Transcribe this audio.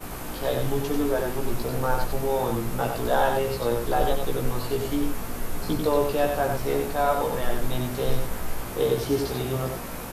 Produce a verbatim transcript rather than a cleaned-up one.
que hay muchos lugares bonitos más como naturales o de playa, pero no sé si, si todo queda tan cerca o realmente eh, si estoy en uno